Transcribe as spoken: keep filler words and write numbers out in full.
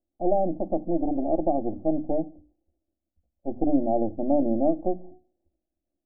الآن فقط نضرب الأربعة بالخمسة عشرين على ثمانية ناقص